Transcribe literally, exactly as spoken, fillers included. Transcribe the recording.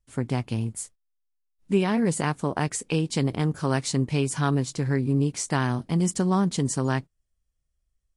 for decades. The Iris Apfel X H and M collection pays homage to her unique style and is to launch in select